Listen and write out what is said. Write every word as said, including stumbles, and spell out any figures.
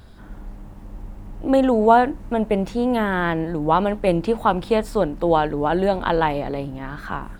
ไม่รู้ว่ามันเป็นที่งานหรือว่ามันเป็นที่ความเครียดส่วนตัวหรือว่าเรื่องอะไรอะไรอย่างเงี้ยค่ะ